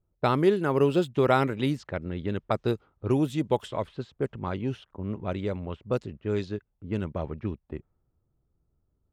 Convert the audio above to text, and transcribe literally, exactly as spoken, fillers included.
تامل نوروزَس دوران ریلیز کرنہٕ یِنہٕ پتہٕ روٗز یہِ باکس آفسَس پٮ۪ٹھ مایوس کُن واریٛاہ مثبت جایزٕ یِنہٕ باووٚجوٗد تہِ۔